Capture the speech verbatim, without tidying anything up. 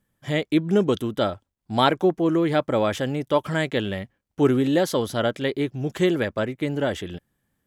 हें इब्न Battuta, Marco Polo ह्या प्रवाश्यांनी तोखणाय केल्लें, पुर्विल्ल्या संवसारांतलें एक मुखेल वेपारी केंद्र आशिल्लें.